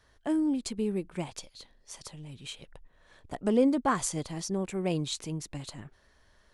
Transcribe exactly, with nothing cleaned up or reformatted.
"Only to be regretted," said her ladyship, "that Belinda Bassett has not arranged things better.